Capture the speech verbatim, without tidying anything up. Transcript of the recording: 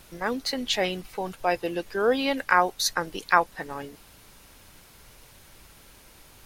A mountain chain formed by the Ligurian Alps and the Apennines.